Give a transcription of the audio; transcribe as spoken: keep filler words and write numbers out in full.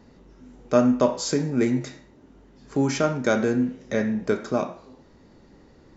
Tan Tock Seng LINK Fu Shan Garden and The Club